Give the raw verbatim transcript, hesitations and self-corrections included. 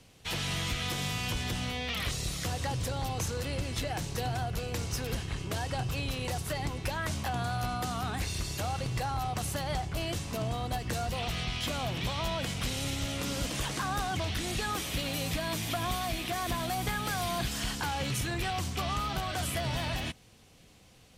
かとすり減ったブーツ長い螺旋階段飛び交わせいの中を今日も行くああ僕よりが倍離れてもあいつよ